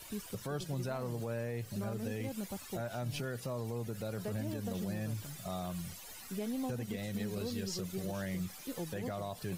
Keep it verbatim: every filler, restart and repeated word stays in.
The first one's out of the way. You know, they, I, I'm sure it felt a little bit better for him getting the win. Um, to the game, it was just a boring. They got off to a